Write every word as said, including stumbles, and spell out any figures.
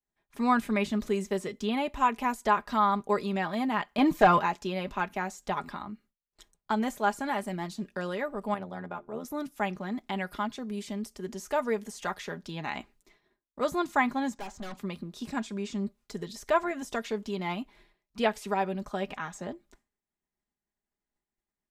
For more information, please visit d n a podcast dot com or email in at info at d n a podcast dot com. On this lesson, as I mentioned earlier, we're going to learn about Rosalind Franklin and her contributions to the discovery of the structure of D N A. Rosalind Franklin is best known for making key contributions to the discovery of the structure of D N A, deoxyribonucleic acid.